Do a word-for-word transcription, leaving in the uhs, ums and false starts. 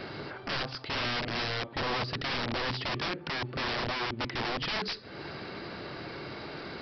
ask your uh, university administrator to provide you with the credentials.